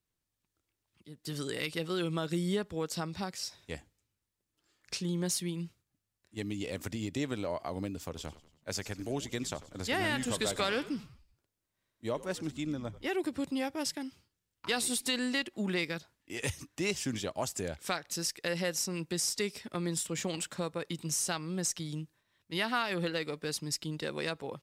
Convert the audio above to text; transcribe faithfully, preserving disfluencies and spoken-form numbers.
Ja, det ved jeg ikke. Jeg ved jo, at Maria bruger Tampax. Ja. Klimasvin. Jamen ja, fordi det er vel argumentet for det så. Altså, kan den bruges igen så? Eller skal ja, ja, du skal skolde den. I opvaskemaskinen, eller? Ja, du kan putte den i opvaskeren. Jeg synes, det er lidt ulækkert. Ja, det synes jeg også, det er. Faktisk, at have sådan bestik og menstruationskopper i den samme maskine. Men jeg har jo heller ikke opvaskemaskine der, hvor jeg bor.